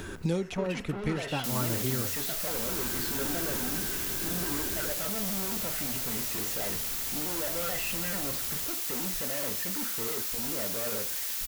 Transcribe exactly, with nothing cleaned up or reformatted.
No charge could pierce that line of hearing. Você está falando, ele estudou mandarim, ela estava muito a fim de conhecer, sério. E agora a China é uma super potência, né? Sempre foi, assim, agora